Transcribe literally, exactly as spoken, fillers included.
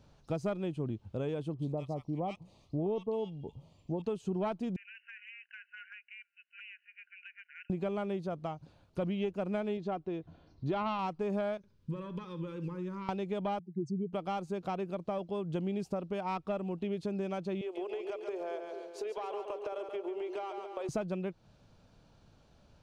कसर नहीं छोड़ी। रही अशोक सिद्धार्थ साहब की बात, वो तो वो तो शुरुआती निकलना नहीं चाहता, कभी ये करना नहीं चाहते। जहाँ आते हैं बराबर, यहाँ आने के बाद किसी भी प्रकार से कार्यकर्ताओं को जमीनी स्तर पे आकर मोटिवेशन देना चाहिए, वो नहीं करते हैं। सिर्फ आरोप प्रत्यारोप की भूमिका, पैसा जनरेट